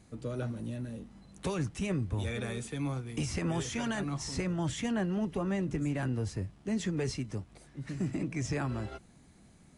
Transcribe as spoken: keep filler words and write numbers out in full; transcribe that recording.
todas las mañanas. Y, todo el tiempo. Y agradecemos de, y se emocionan, se emocionan mutuamente mirándose. Dense un besito, que se aman.